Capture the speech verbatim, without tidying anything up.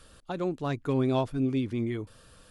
I don't like going off and leaving you.